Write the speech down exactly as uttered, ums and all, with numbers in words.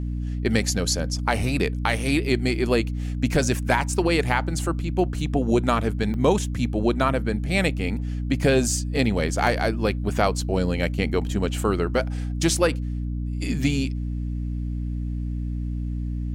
It makes no sense. I hate it. I hate it, it like, because if that's the way it happens for people, people would not have been, most people would not have been panicking because anyways, I, I like, without spoiling, I can't go too much further, but just like the,